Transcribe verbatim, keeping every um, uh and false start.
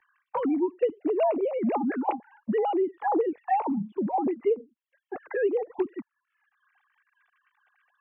Connaissez-vous cette saison bien énormément d'ailleurs les salles elles ferment souvent l'été parce qu'il y a trop de